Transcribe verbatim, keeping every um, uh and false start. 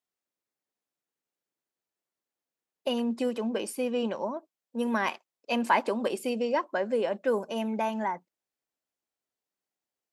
Em chưa chuẩn bị xê vê nữa, nhưng mà em phải chuẩn bị xê vê gấp bởi vì ở trường em đang là